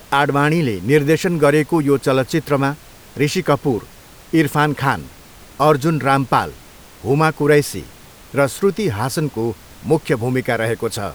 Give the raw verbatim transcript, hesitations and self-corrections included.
आडवाणीले निर्देशन गरेको यो चलचित्रमा ऋषि कपुर, इरफान खान, अर्जुन रामपाल, हुमा कुरैसी र श्रुति हासनको मुख्य भूमिका रहेको छ।